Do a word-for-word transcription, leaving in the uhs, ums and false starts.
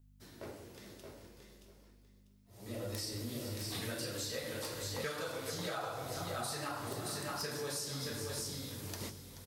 Combien de décennies, du vingtième siècle, petit à petit, un scénario, cette fois-ci, cette fois-ci.